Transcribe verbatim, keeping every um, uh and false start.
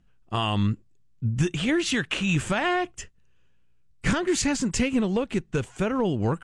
Um, th- here's your key fact. Congress hasn't taken a look at the federal work